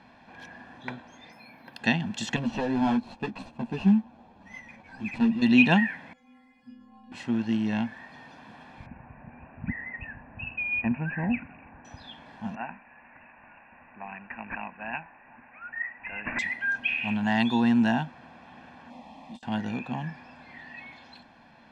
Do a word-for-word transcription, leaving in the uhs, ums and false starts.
Okay, I'm just going to show you how it's fixed for fishing. You take your leader through the uh, entrance hole, like that. Line comes out there, goes on an angle in there. Tie the hook on.